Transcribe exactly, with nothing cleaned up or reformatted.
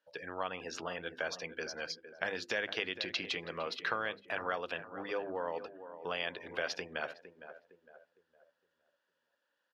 in running his land investing business and is dedicated to teaching the most current and relevant real-world land investing methods.